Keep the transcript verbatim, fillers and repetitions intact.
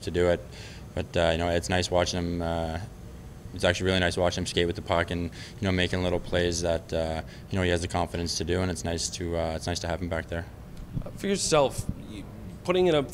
to do it. But uh, you know, it's nice watching him. Uh, it's actually really nice watching him skate with the puck and you know making little plays that uh, you know he has the confidence to do, and it's nice to uh, it's nice to have him back there. For yourself, putting it up